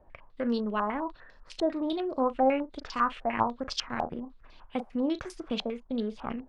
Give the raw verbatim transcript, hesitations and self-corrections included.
The meanwhile stood leaning over the taffrail with Charlie, as mute as the fishes beneath him.